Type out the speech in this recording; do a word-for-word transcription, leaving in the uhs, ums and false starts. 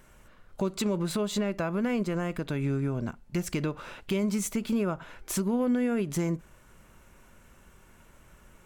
こっちも武装しないと危ないんじゃないかというような。ですけど現実的には都合の良い前